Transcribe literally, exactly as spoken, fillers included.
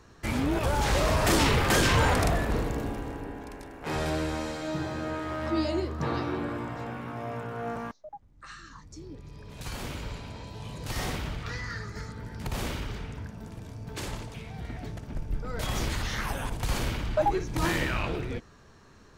Created by... Ah, dude. Alright. I just got it.